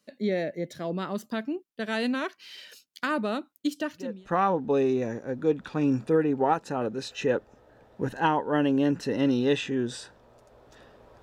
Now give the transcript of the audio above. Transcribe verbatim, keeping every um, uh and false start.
ihr, ihr Trauma auspacken, der Reihe nach. Aber ich dachte mir... Probably a, a good clean thirty watts out of this chip without running into any issues.